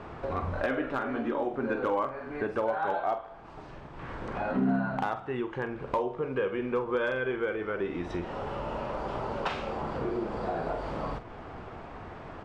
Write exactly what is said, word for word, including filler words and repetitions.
Uh, every time when you open the door, the door go up. After you can open the window very, very, very easy.